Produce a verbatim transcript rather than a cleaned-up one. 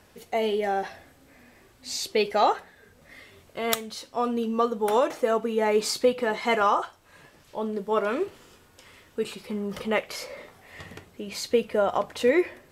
with a uh, speaker, and on the motherboard there'll be a speaker header on the bottom which you can connect the speaker up to.